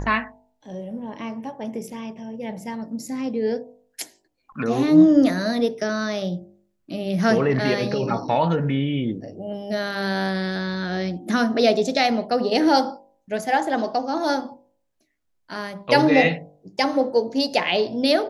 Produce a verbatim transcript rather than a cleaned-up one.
Sai. Ừ đúng rồi, ai cũng phát bản từ sai thôi chứ làm sao mà không sai được. Đúng. Chán nhở đi coi. Ừ, thôi Cố lên Việt, à, câu nào khó hơn đi. à, thôi bây giờ chị sẽ cho em một câu dễ hơn, rồi sau đó sẽ là một câu khó hơn. À, trong Ok. một trong một cuộc thi chạy, nếu